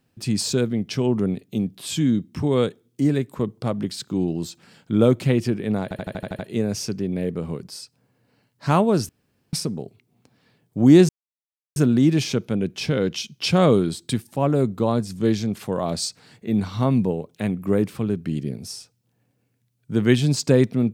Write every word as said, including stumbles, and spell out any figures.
He's serving children in two poor, ill-equipped public schools located in our inner city neighborhoods. How was that possible? We as a leadership and a church chose to follow God's vision for us in humble and grateful obedience. The vision statement